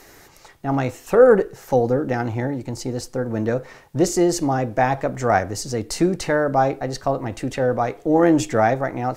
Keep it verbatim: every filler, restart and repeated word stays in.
Now my third folder down here, you can see this third window, this is my backup drive. This is a two terabyte, I just call it my two terabyte orange drive right now.